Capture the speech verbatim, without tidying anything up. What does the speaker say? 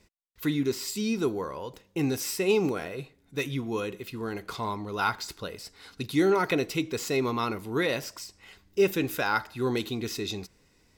for you to see the world in the same way that you would if you were in a calm, relaxed place. Like, you're not going to take the same amount of risks if, in fact, you're making decisions